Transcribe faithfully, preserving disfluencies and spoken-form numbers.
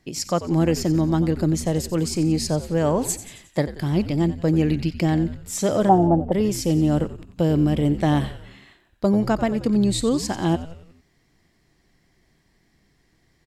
Scott Morrison memanggil Komisaris Polisi New South Wales terkait dengan penyelidikan seorang menteri senior pemerintah. Pengungkapan itu menyusul saat